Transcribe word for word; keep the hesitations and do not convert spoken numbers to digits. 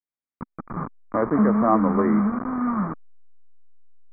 I think I found the lead.